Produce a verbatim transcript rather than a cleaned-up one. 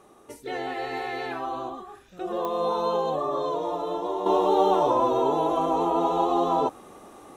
Deo,